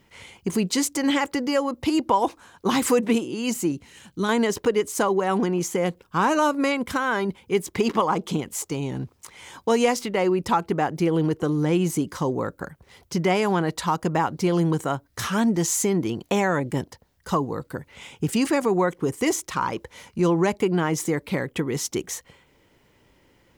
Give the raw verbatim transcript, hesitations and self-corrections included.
If we just didn't have to deal with people, life would be easy. Linus put it so well when he said, I love mankind, it's people I can't stand. Well, yesterday we talked about dealing with the lazy coworker. Today I want to talk about dealing with a condescending, arrogant coworker. If you've ever worked with this type, you'll recognize their characteristics.